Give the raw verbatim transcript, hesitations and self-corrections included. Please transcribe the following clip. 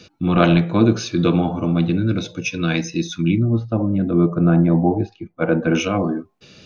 Моральний кодекс свідомого громадянина розпочинається із сумлінного ставлення до виконання обов'язків перед державою.